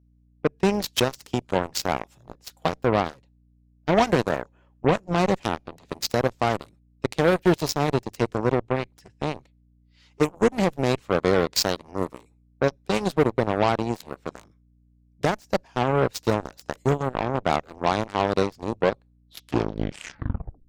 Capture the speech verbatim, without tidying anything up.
But things just keep going south, and it's quite the ride. I wonder, though, what might have happened if instead of fighting, the characters decided to take a little break to think. It wouldn't have made for a very exciting movie, but things would have been a lot easier for them. That's the power of stillness that you'll learn all about in Ryan Holiday's new book, Stillness.